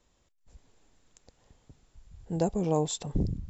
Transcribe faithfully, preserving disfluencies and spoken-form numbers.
да пожалуйста